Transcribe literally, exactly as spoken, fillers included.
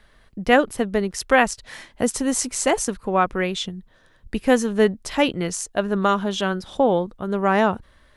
Doubts have been expressed as to the success of cooperation because of the tightness of the Mahajan's hold on the Rayat.